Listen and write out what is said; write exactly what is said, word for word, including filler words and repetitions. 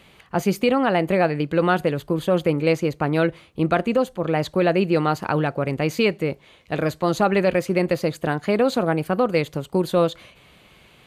Asistieron a la entrega de diplomas de los cursos de inglés y español impartidos por la Escuela de Idiomas Aula cuarenta y siete. El responsable de residentes extranjeros, organizador de estos cursos,